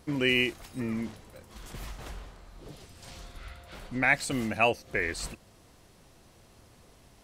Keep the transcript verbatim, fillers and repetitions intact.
mm, maximum health based.